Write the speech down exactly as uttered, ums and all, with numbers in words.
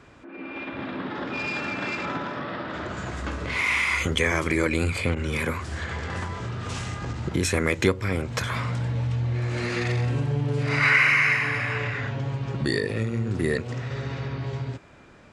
Ya abrió el ingeniero y se metió para adentro. Bien, bien.